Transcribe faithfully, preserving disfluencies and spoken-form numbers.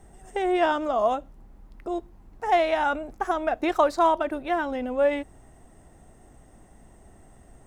พยายามเหรอกูพยายามทำแบบที่เขาชอบมาทุกอย่างเลยนะเว้ย